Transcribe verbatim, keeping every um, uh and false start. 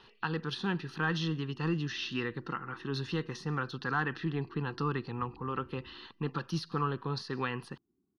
alle persone più fragili di evitare di uscire, che però è una filosofia che sembra tutelare più gli inquinatori che non coloro che ne patiscono le conseguenze.